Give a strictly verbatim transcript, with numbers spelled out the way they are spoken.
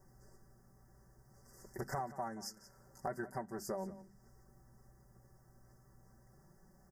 the confines of your comfort zone.